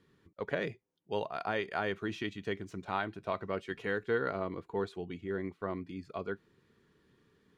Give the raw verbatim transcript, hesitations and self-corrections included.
Okay. Well, I, I appreciate you taking some time to talk about your character. Um, of course, we'll be hearing from these other